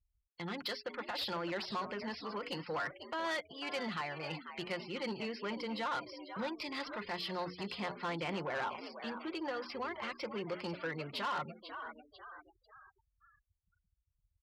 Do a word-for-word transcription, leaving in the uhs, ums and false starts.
And I'm just the professional your small business was looking for. But you didn't hire me because you didn't use LinkedIn Jobs. LinkedIn has professionals you can't find anywhere else, including those who aren't actively looking for a new job,